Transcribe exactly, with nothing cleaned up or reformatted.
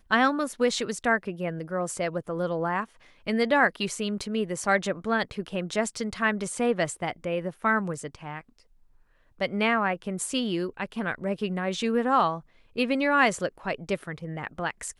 "I almost wish it was dark again," the girl said with a little laugh. "In the dark you seemed to me the Sergeant Blunt who came just in time to save us that day the farm was attacked. But now I can see you, I cannot recognize you at all. Even your eyes look quite different in that black skin."